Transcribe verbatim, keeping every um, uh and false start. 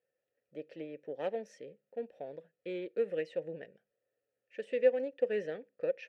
Des clés pour avancer, comprendre et œuvrer sur vous-même. Je suis Véronique Thorezin, coach,